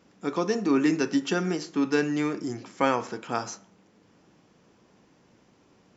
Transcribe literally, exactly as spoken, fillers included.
According to Lin the teacher made student kneel in front of the class